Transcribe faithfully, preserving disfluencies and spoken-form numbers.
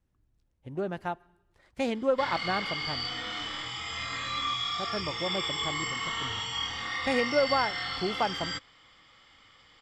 เห็นด้วยไหมครับแค่เห็นด้วยว่าอาบน้ำสำคัญถ้าท่านบอกว่าไม่สำคัญนี่ผมจะเป็นแค่เห็นด้วยว่าถูฟันสำคัญ